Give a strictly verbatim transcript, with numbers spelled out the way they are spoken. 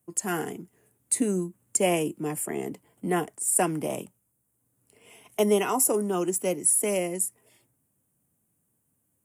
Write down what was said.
time. Today, my friend, not someday. And then also notice that it says